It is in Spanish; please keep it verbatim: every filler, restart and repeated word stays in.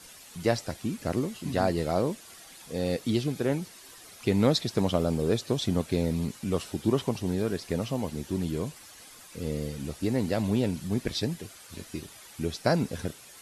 ya está aquí, Carlos, ya ha llegado, eh, y es un tren que no es que estemos hablando de esto, sino que en los futuros consumidores, que no somos ni tú ni yo, eh, lo tienen ya muy, en, muy presente. Es decir, lo están ejerciendo.